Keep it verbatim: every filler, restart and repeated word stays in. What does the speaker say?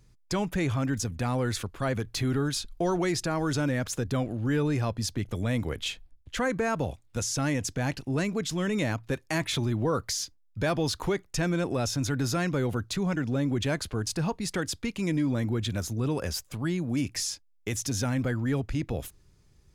Don't pay hundreds of dollars for private tutors or waste hours on apps that don't really help you speak the language. Try Babbel, the science-backed language learning app that actually works. Babbel's quick ten-minute lessons are designed by over two hundred language experts to help you start speaking a new language in as little as three weeks. It's designed by real people